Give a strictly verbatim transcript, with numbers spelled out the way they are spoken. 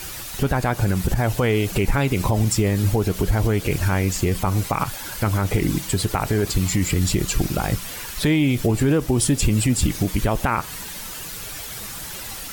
就大家可能不太会给他一点空间，或者不太会给他一些方法让他可以就是把这个情绪宣泄出来。所以我觉得不是情绪起伏比较大，